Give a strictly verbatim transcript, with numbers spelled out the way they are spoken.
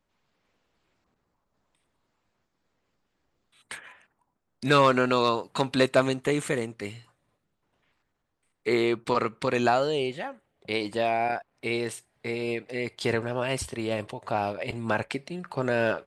No, no, no, completamente diferente. Eh, por, por el lado de ella, ella es, eh, eh, quiere una maestría enfocada en marketing con, ah,